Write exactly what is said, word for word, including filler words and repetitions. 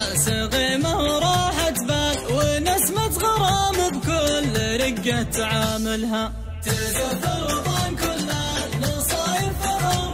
سغيمة وراحة بال ونسمة غرام بكل رقة تعاملها.